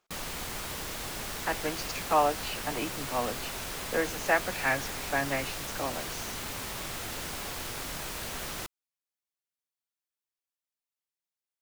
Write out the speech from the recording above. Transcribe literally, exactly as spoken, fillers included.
At Winchester College and Eton College, there is a separate house for Foundation Scholars.